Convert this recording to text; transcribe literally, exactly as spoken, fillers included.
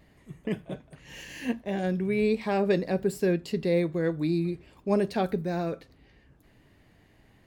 And we have an episode today where we want to talk about